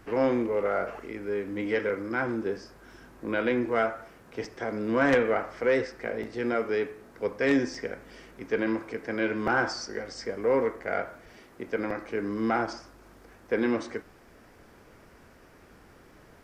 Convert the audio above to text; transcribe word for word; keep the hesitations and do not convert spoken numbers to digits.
Góngora y de Miguel Hernández, una lengua que está nueva, fresca y llena de potencia, y tenemos que tener más García Lorca, y tenemos que más, tenemos que